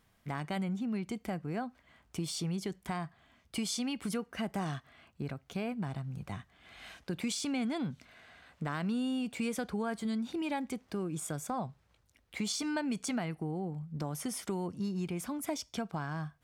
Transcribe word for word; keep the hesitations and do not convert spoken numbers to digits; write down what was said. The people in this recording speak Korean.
나가는 힘을 뜻하고요. 뒷심이 좋다, 뒷심이 부족하다 이렇게 말합니다. 또 뒷심에는 남이 뒤에서 도와주는 힘이란 뜻도 있어서 뒷심만 믿지 말고 너 스스로 이 일을 성사시켜봐.